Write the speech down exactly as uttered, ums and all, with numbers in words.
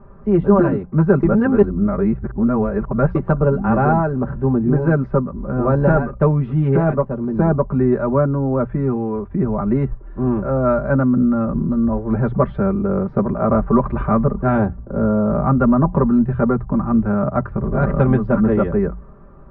شنو رايك؟ مازال لازم نعرف تكون اوائل في صبر الاراء المخدوم اليوم مازال سب... ولا سابق توجيه سابق اكثر منه سابق لاوانه وفيه فيه وعليه. آه انا من من نقولهاش برشا صبر الاراء في الوقت الحاضر. آه. آه عندما نقرب الانتخابات تكون عندها اكثر اكثر مصداقيه.